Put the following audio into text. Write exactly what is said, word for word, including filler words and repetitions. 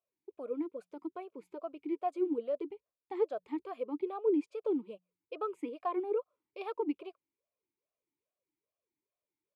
ପୁରୁଣା ପୁସ୍ତକ ପାଇଁ ପୁସ୍ତକ ବିକ୍ରେତା ଯେଉଁ ମୂଲ୍ୟ ଦେବେ ତାହା ଯଥାର୍ଥ ହେବ କି ନା ମୁଁ ନିଶ୍ଚିତ ନୁହେଁ, ଏବଂ ସେହି କାରଣରୁ ଏହାକୁ ବିକ୍ରି